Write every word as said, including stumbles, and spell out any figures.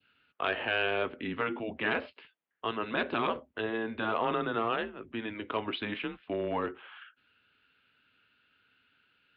I have a very cool guest, Anand Mehta, and uh, Anand and I have been in the conversation for